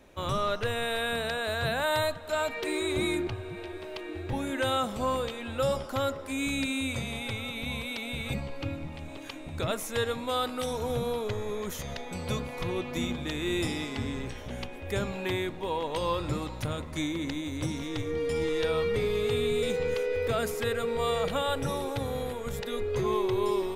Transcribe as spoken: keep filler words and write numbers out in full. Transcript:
কাকি পুরা হইল খাকি কাছের মানুষ দুঃখ দিলে কেমনে বলো থাকি আমি কাছের মানুষ দুঃখ